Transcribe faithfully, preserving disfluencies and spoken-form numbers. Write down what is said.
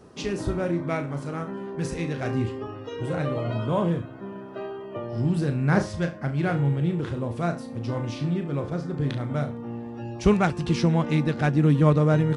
چه اسم ببرید؟ بله مثلا مثل عید قدیر، روز ایام الله، روز نصب امیرالمومنین به خلافت و جانشینی بلافاصله پیغمبر. چون وقتی که شما عید قدیر رو یادآوری